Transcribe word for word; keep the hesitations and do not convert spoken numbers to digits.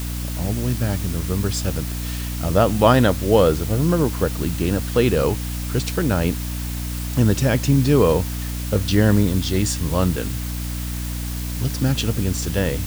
all the way back in November seventh. Uh, that lineup was, if I remember correctly, Dana Plato, Christopher Knight, and the tag team duo of Jeremy and Jason London. Let's match it up against today.